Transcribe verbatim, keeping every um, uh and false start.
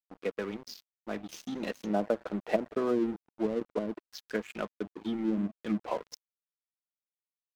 gatherings might be seen as another contemporary worldwide expression of the bohemian impulse.